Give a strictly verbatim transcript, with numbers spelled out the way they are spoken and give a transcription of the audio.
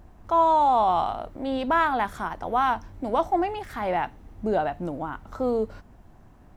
ก็มีบ้างแหละค่ะแต่ว่าหนูว่าคงไม่มีใครแบบเบื่อแบบหนูอ่ะคือ